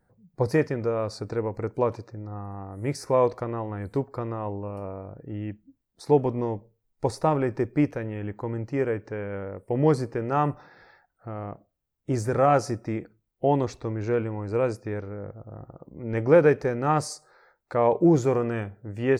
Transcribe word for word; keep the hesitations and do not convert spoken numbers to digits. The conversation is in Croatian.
Podsjetim da se treba pretplatiti na Mixcloud kanal, na YouTube kanal i slobodno postavljajte pitanje ili komentirajte, pomozite nam izraziti ono što mi želimo izraziti, jer ne gledajte nas kao uzorne